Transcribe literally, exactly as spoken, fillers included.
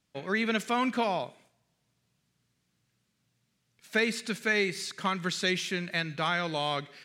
or even a phone call. Face-to-face conversation and dialogue